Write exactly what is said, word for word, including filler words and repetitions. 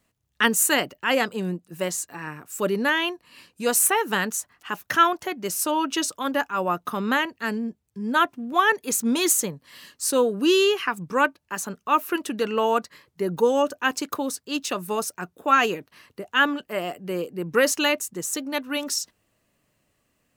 and said, I am in verse uh, forty-nine, your servants have counted the soldiers under our command, and not one is missing. So we have brought as an offering to the Lord the gold articles each of us acquired, the arm, uh, the, the bracelets, the signet rings,